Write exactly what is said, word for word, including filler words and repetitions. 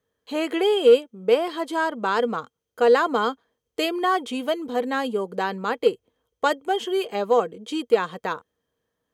હેગડેએ બે હજાર બારમાં કલામાં તેમના જીવનભરના યોગદાન માટે પદ્મશ્રી એવોર્ડ જીત્યા હતા.